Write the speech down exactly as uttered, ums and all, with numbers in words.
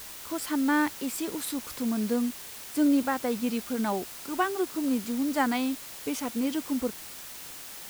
खौ सान्ना एसे उसु-खुथु मोनदों। जोंनि बादायगिरिफोरनाव गोबां रोखोमनि दिहुनजानाय बेसादनि रोखोमफोर।